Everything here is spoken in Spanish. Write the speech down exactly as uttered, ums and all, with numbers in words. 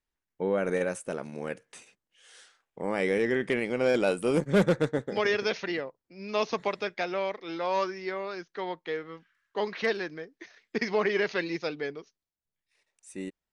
o arder hasta la muerte. Oh my God, yo creo que ninguna de las dos. Morir de frío. No soporto el calor, lo odio. Es como que congélenme. Y moriré feliz al menos. Sí,